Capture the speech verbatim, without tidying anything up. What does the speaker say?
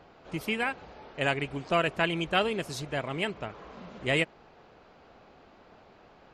pesticidas, el agricultor está limitado y necesita herramientas. Y ahí